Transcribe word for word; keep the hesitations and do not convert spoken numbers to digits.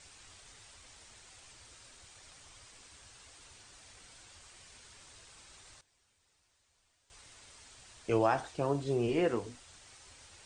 Eu acho que é um dinheiro